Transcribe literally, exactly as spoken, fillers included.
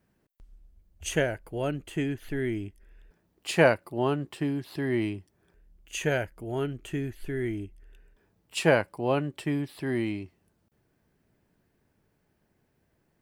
Check, one, two, three. Check, one, two, three. Check, one, two, three. Check, one, two, three.